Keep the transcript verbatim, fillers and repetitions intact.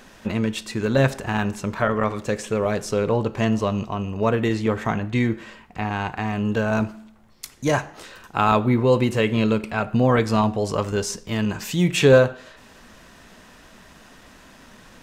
an image to the left and some paragraph of text to the right. So it all depends on, on what it is you're trying to do. Uh, and uh, yeah, uh, we will be taking a look at more examples of this in future.